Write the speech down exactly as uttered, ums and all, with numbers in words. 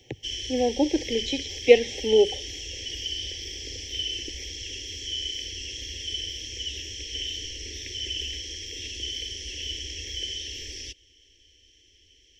Не могу подключить сберзвук.